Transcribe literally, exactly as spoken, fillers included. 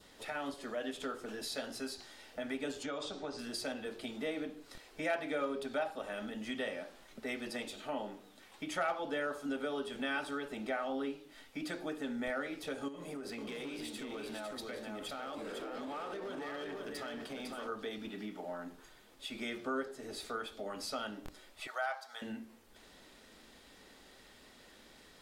towns to register for this census, and because Joseph was a descendant of King David, he had to go to Bethlehem in Judea, David's ancient home. He traveled there from the village of Nazareth in Galilee. He took with him Mary, to whom he was engaged, who was now expecting a child. And while they were there, the time came for her baby to be born. She gave birth to his firstborn son. She wrapped him in